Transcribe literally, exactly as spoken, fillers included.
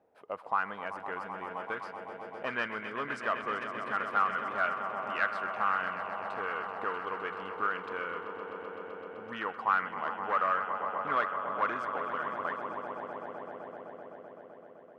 of climbing as it goes into the Olympics. And then when the Olympics got pushed, we kind of found that we had the extra time to go a little bit deeper into real climbing, like what are, you know, like what is bouldering? Like